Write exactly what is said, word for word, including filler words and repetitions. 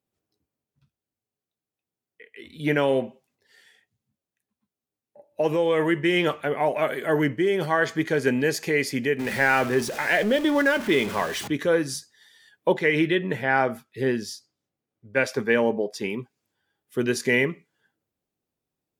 you know, although are we being are we being harsh because in this case he didn't have his? Maybe we're not being harsh because, okay, he didn't have his best available team for this game.